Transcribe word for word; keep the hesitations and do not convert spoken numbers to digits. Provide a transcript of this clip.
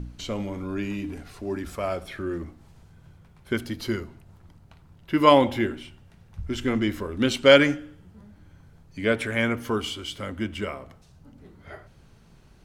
Someone read forty-five through fifty-two. Two volunteers. Who's going to be first? Miss Betty? You got your hand up first this time. Good job.